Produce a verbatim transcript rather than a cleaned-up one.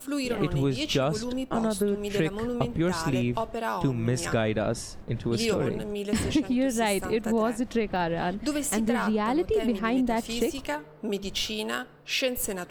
It was just another trick up your sleeve to misguide us into a story. You're right, it was a trick, Aryan. And the reality behind that trick?